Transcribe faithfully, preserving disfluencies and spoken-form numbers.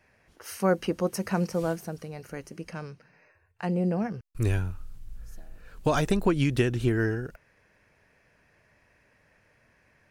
for people to come to love something and for it to become a new norm. Yeah. So. Well, I think what you did here